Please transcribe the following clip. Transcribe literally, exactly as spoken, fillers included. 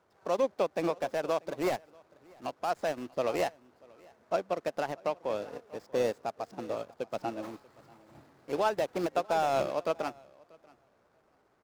producto tengo que hacer dos, tres días. No pasa en un solo día. Hoy porque traje poco, es que está pasando, estoy pasando en un... Igual de aquí me toca otro transporte.